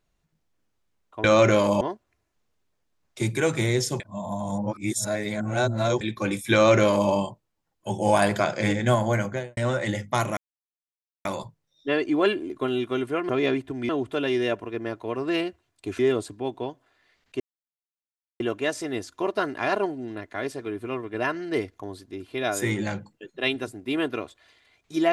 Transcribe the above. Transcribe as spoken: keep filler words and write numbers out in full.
Flor ¿no? que creo que eso, o quizá digan Holanda, el coliflor o, o, o alca- eh, no, bueno, ¿qué? El espárrago. Eh, Igual con el coliflor me había visto un video, me gustó la idea porque me acordé que fui video hace poco, que lo que hacen es cortan, agarran una cabeza de coliflor grande, como si te dijera Sí, de la, de treinta centímetros, y la